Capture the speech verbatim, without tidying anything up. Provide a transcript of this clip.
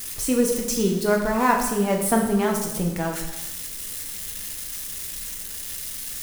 He was fatigued, or perhaps he had something else to think of.